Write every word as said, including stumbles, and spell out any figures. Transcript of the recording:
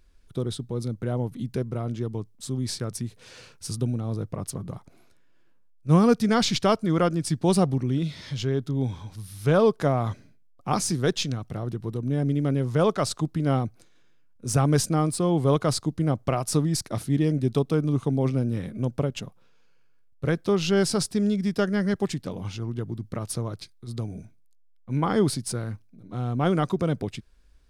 ktoré sú povedzme priamo v í té branži alebo súvisiacich, sa z domu naozaj pracovať dá. No ale tí naši štátni úradníci pozabudli, že je tu veľká, asi väčšina pravdepodobne, minimálne veľká skupina zamestnancov, veľká skupina pracovísk a firiem, kde toto jednoducho možné nie je. No prečo? Pretože sa s tým nikdy tak nejak nepočítalo, že ľudia budú pracovať z domu. Majú síce, majú nakúpené počítače,